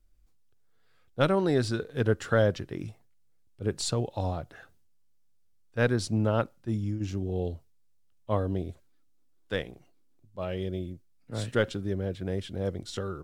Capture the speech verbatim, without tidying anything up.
Not only is it a tragedy, but it's so odd. That is not the usual Army thing by any right. stretch of the imagination, having served.